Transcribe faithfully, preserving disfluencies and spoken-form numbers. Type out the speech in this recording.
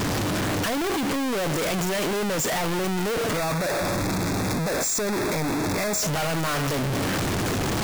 I know people who have the exact name as Evelyn, Luke Robert Batson, and S. Varanathan.